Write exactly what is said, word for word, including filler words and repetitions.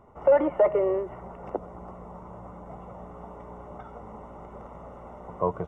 thirty seconds. Focus.